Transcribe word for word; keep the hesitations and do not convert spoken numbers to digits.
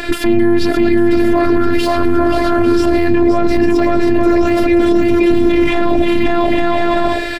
The fingers of the farmers on his land was his land.